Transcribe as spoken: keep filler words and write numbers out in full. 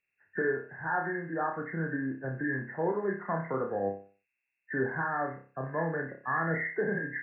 to having the opportunity and being totally comfortable to have a moment on a stage